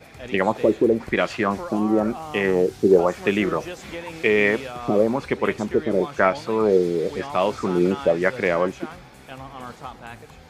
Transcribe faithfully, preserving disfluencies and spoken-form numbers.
digamos, cuál fue la inspiración también eh, que llevó a este libro. Eh, sabemos que, por ejemplo, para el caso de Estados Unidos, que había creado el